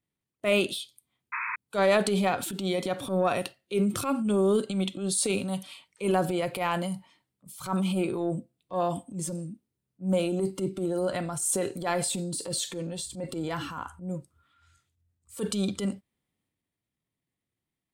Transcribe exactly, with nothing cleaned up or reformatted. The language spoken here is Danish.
bag, gør jeg det her, fordi at jeg prøver at ændre noget i mit udseende, eller vil jeg gerne fremhæve og ligesom male det billede af mig selv, jeg synes er skønnest med det, jeg har nu. Fordi den